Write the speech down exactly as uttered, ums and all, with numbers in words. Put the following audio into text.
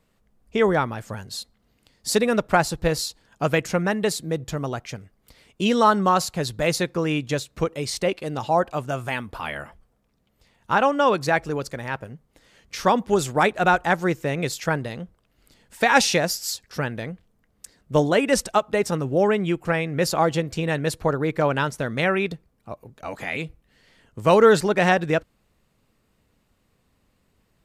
Here we are, my friends, sitting on the precipice of a tremendous midterm election. Elon Musk has basically just put a stake in the heart of the vampire. I don't know exactly what's going to happen. Trump was right about everything is trending. Fascists trending. The latest updates on the war in Ukraine. Miss Argentina and Miss Puerto Rico announced they're married. Oh, okay. Voters look ahead to the up.